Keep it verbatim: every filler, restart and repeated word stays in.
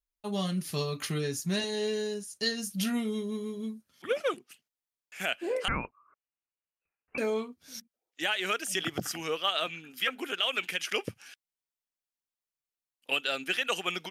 I want for Christmas is Drew. Hallo. Ja, ihr hört es hier, liebe Zuhörer. Ähm, wir haben gute Laune im Catch Club. Und ähm, wir reden auch über eine gute